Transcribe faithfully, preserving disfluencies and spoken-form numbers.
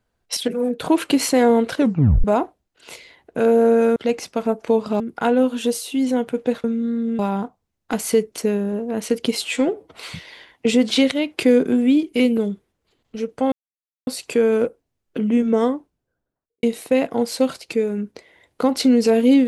Je trouve que c'est un très bon bas. Euh, complexe par rapport à... Alors, je suis un peu perplexe à, à cette, euh, à cette question. Je dirais que oui et non. Je pense que l'humain est fait en sorte que quand il nous arrive